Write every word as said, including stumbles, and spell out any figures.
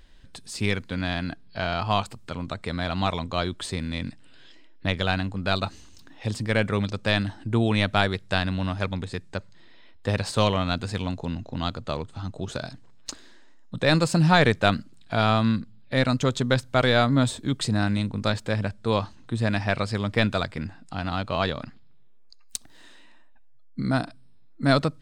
siirtyneen ää, haastattelun takia meillä Marlonkaan yksin, niin meikäläinen kun täältä Helsinki Red Roomilta teen duunia päivittäin, niin mun on helpompi sitten tehdä soolona näitä silloin, kun, kun aikataulut vähän kusee. Mutta ei antaa sen häiritä. Ähm, Aaron Judge Best pärjää myös yksinään, niin kuin taisi tehdä tuo kyseinen herra silloin kentälläkin aina aika ajoin. Me, me otat,